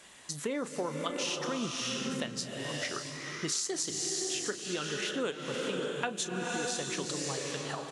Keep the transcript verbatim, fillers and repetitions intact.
Therefore much stranger than defense and luxury. Necessity, strictly understood, are things absolutely essential to life and health.